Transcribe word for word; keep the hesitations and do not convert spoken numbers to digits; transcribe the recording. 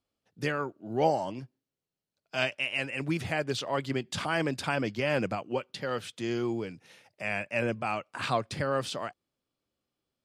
they're wrong. Uh, and, and we've had this argument time and time again about what tariffs do and, and, and about how tariffs are